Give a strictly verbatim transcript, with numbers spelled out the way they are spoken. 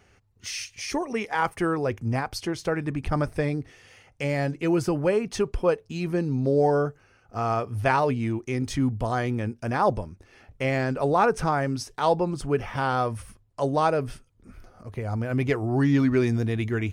sh- shortly after like Napster started to become a thing. And it was a way to put even more uh, value into buying an, an album. And a lot of times albums would have a lot of, okay, I'm, I'm going to get really, really in the nitty gritty.